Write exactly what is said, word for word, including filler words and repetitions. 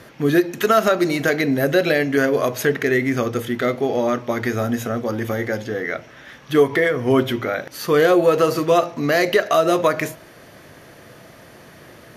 मुझे इतना सा भी नहीं था कि नीदरलैंड जो है वो अपसेट करेगी साउथ अफ्रीका को और पाकिस्तान इस तरह क्वालिफाई कर जाएगा, जो कि हो चुका है। सोया हुआ था सुबह मैं, क्या आधा पाकिस्तान